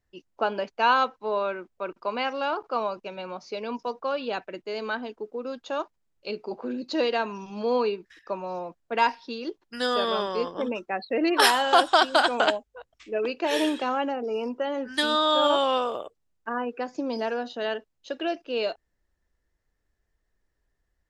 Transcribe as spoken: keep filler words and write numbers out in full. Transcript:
y cuando estaba por, por comerlo, como que me emocioné un poco y apreté de más el cucurucho. El cucurucho era muy como frágil, no. se rompió y se me cayó el helado, así como lo vi caer en cámara lenta en el no. piso. Ay, casi me largo a llorar. Yo creo que